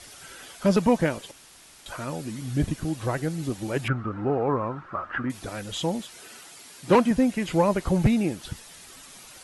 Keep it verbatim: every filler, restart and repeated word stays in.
has a book out. How the mythical dragons of legend and lore are actually dinosaurs. Don't you think it's rather convenient?